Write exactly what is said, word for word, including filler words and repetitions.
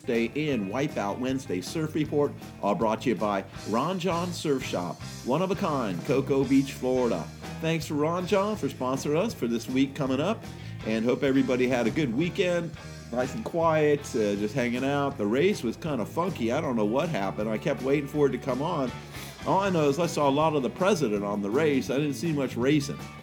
and Wipeout Wednesday Surf Report are brought to you by Ron John Surf Shop, one of a kind, Cocoa Beach, Florida. Thanks for Ron John for sponsoring us for this week coming up, and hope everybody had a good weekend. Nice and quiet, uh, just hanging out. The race was kind of funky. I don't know what happened. I kept waiting for it to come on. All I know is I saw a lot of the president on the race. I didn't see much racing.